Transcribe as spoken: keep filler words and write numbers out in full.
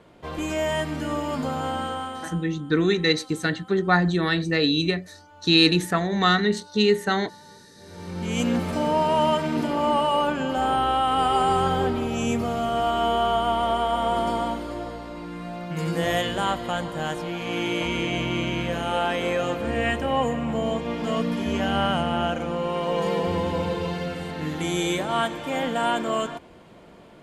Dos druidas, que são tipo os guardiões da ilha, que eles são humanos que são...